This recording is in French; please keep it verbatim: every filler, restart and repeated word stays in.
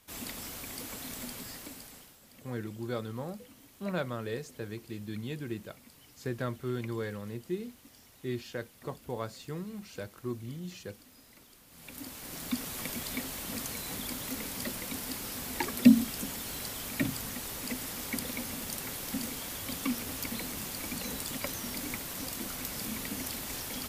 On est le gouvernement, on la main leste avec les deniers de l'État. C'est un peu Noël en été, et chaque corporation, chaque lobby, chaque...